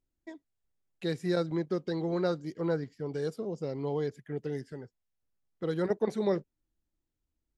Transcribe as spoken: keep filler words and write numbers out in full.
que sí admito, tengo una, una adicción de eso, o sea, no voy a decir que no tengo adicciones, pero yo no consumo alcohol.